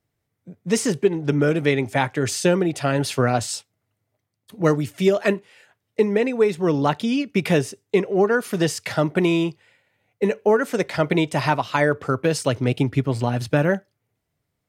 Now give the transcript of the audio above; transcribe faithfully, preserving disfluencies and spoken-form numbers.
this has been the motivating factor so many times for us, where we feel, and in many ways we're lucky, because in order for this company, in order for the company to have a higher purpose, like making people's lives better,